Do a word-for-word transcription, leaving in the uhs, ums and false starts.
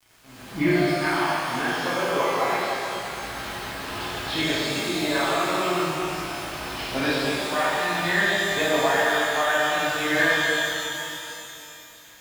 Use out, and that's what it looks like. She can see the aluminum, when this is pressed in here, then the wire is pressed in here.